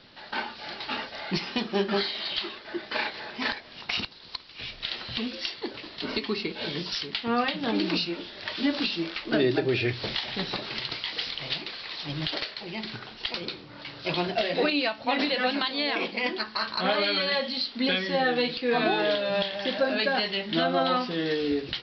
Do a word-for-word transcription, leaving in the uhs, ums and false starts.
T'es couché. Ah ouais, non. Il est couché. Il est couché. Il est couché. Oui, apprends-lui les bonnes manières. Ah, ouais, ouais, ouais. Il a dû se blesser avec, euh, ah bon, c'est pas avec Dédé. Non, non, non.